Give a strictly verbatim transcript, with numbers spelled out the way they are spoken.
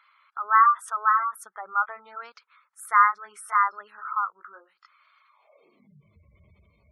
Alas, alas, if thy mother knew it, sadly, sadly her heart would rue it.